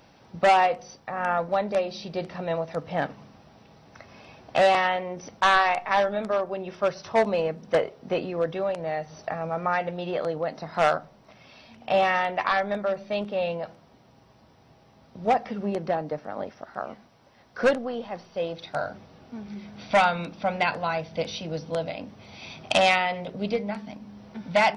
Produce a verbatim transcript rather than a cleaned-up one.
but uh, one day she did come in with her pimp. And I, I remember when you first told me that, that you were doing this, uh, my mind immediately went to her. And I remember thinking, what could we have done differently for her? Could we have saved her mm-hmm. from, from that life that she was living? And we did nothing. Mm-hmm. That